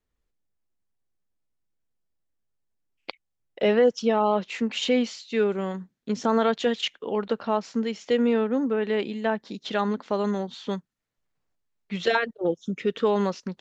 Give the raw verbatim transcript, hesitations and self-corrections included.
Evet ya, çünkü şey istiyorum. İnsanlar aç aç orada kalsın da istemiyorum. Böyle illaki ikramlık falan olsun. Güzel de olsun, kötü olmasın.